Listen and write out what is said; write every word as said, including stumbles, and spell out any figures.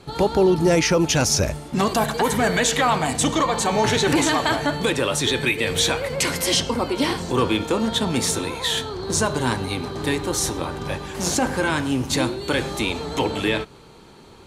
popoludňajšom čase. No tak poďme, meškáme. Cukrovať sa môže, že posladné. Vedela si, že prídem však. Čo chceš urobiť, ja? Urobím to, na čo myslíš. Zabránim tejto svadbe. Zachránim ťa pred tým, podľa.